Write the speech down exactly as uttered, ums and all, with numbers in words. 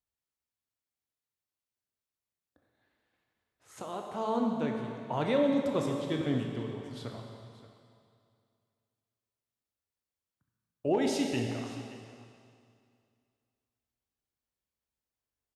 サーターアンダギー、揚げ物とかそう着れる意味ってこと？そしたら美味しいって意味か。